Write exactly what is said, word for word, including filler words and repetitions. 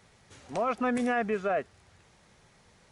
Можно меня обижать?